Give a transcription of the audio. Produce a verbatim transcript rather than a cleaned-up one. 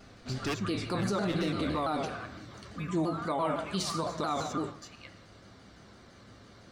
के कब्जा मिलने के बाद जो प्लॉट इस वक्त आपको